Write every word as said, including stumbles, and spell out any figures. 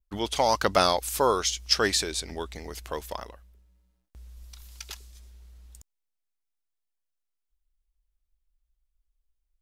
We'll talk about first traces and working with Profiler.